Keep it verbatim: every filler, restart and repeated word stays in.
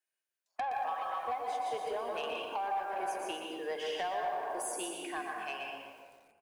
Irvine pledged to donate part of his fee to the Shell the Sea campaign.